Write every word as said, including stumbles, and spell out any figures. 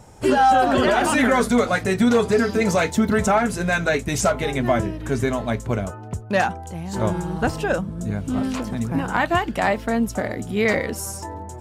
So, I've seen girls do it. Like they do those dinner things like two, three times, and then like they stop getting invited because they don't like put out. Yeah. Damn. So that's true. Yeah. That's true. Anyway. No, I've had guy friends for years.